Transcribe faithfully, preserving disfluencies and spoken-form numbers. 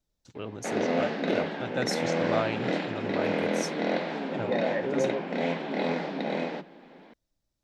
illnesses, but, you know, that that's just the mind, you know, the mind gets, you know, Yeah, it it doesn't really